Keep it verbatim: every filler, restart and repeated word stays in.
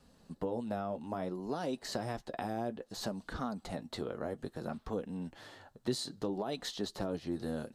Now my likes, I have to add some content to it, right? Because I'm putting this, the likes just tells you the